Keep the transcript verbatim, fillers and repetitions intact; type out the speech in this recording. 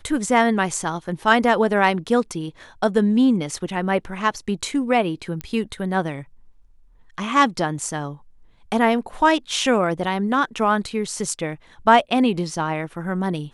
to examine myself and find out whether I am guilty of the meanness which I might perhaps be too ready to impute to another. I have done so, and I am quite sure that I am not drawn to your sister by any desire for her money.